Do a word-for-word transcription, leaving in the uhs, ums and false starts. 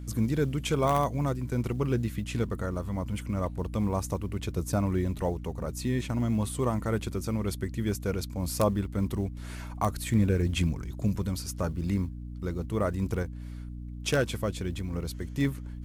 zgândire duce la una dintre întrebările dificile pe care le avem atunci când ne raportăm la statutul cetățeanului într-o autocrație, și anume măsura în care cetățeanul respectiv este responsabil pentru acțiunile regimului. Cum putem să stabilim legătura dintre ceea ce face regimul respectiv